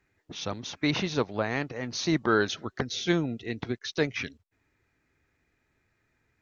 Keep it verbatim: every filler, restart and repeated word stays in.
Some species of land and seabirds were consumed into extinction.